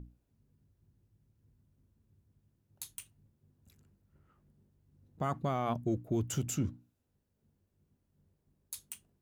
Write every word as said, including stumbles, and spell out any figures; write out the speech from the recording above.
Pápá oko tútù.